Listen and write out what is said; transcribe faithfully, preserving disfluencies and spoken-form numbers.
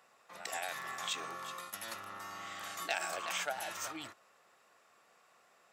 Damn it, Joe. Now try three